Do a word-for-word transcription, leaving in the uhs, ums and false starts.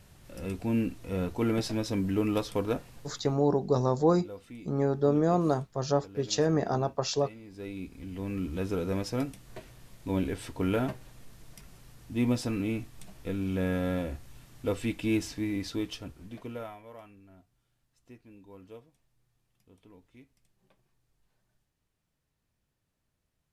يكون كل مثل مثلا باللون الأصفر ده. В Тимуру головой, неудуменно, пожав плечами, она пошла. زي اللون الأزرق ده مثلا جوه الإف كلها دي مثلا إيه لو في كيس في سويتش دي كلها عبارة عن ستيتمنت جوه الجافا. قلت له أوكي.